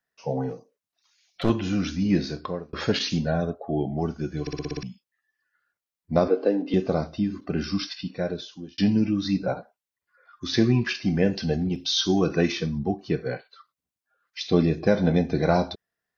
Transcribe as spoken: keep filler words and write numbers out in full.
com ele. Todos os dias acordo fascinada com o amor de Deus por mim. Nada tenho de atrativo para justificar a sua generosidade. O seu investimento na minha pessoa deixa-me boquiaberto. Estou-lhe eternamente grato